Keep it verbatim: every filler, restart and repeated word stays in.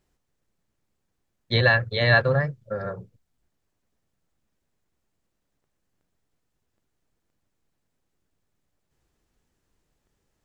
Vậy là vậy là tôi thấy ờ,